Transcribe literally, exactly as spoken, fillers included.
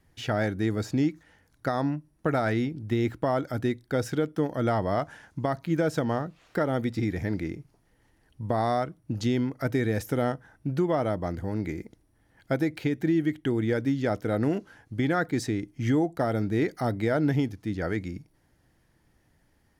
ਸ਼ਹਿਰ ਦੇ ਵਸਨੀਕ ਕੰਮ, ਪੜ੍ਹਾਈ, ਦੇਖਭਾਲ ਅਤੇ ਕਸਰਤ ਤੋਂ ਇਲਾਵਾ ਬਾਕੀ ਦਾ ਸਮਾਂ ਘਰਾਂ ਵਿੱਚ ਹੀ ਰਹਿਣਗੇ। ਬਾਰ, ਜਿਮ ਅਤੇ ਰੈਸਤਰਾਂ ਦੁਬਾਰਾ ਬੰਦ ਹੋਣਗੇ ਅਤੇ ਖੇਤਰੀ ਵਿਕਟੋਰੀਆ ਦੀ ਯਾਤਰਾ ਨੂੰ ਬਿਨਾਂ ਕਿਸੇ ਯੋਗ ਕਾਰਨ ਦੇ ਆਗਿਆ ਨਹੀਂ ਦਿੱਤੀ ਜਾਵੇਗੀ।